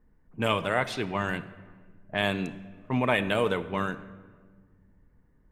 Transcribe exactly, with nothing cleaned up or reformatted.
No, there actually weren't. And from what I know, there weren't